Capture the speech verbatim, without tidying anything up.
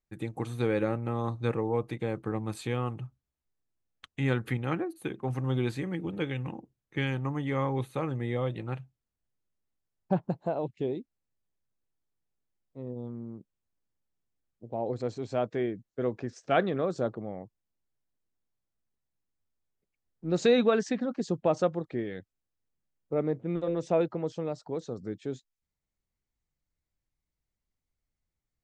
Si tienen cursos de verano, de robótica, de programación. Y al final, este, conforme crecí, me di cuenta que no, que no me llegaba a gustar ni me llegaba a llenar. Ok. Em, Wow, o sea, o sea, te, pero qué extraño, ¿no? O sea, como, no sé, igual es que creo que eso pasa porque realmente no, no sabe cómo son las cosas. De hecho, es-